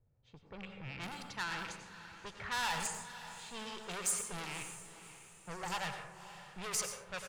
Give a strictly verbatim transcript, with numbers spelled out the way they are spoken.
She's been here many times because he is in a lot of music